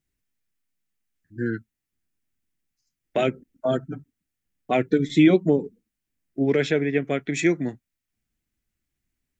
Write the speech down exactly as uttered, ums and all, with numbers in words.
Hı. Fark, farklı, farklı bir şey yok mu? Uğraşabileceğim farklı bir şey yok mu?